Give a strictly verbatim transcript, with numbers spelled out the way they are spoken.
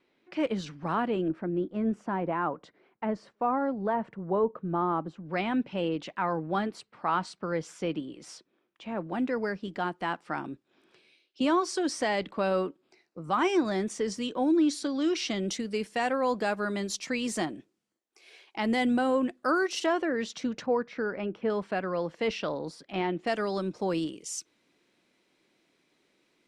America is rotting from the inside out as far-left woke mobs rampage our once prosperous cities. Gee, I wonder where he got that from. He also said, quote, violence is the only solution to the federal government's treason. And then Moan urged others to torture and kill federal officials and federal employees.